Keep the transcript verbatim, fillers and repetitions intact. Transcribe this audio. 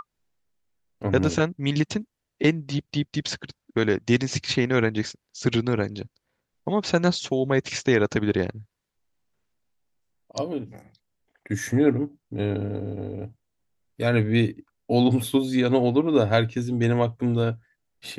Ya da Anladım. sen milletin en deep deep deep secret böyle derin sik- şeyini öğreneceksin. Sırrını öğreneceksin. Ama senden soğuma etkisi de yaratabilir yani. Abi düşünüyorum. Ee, yani bir olumsuz yanı olur da herkesin benim hakkımda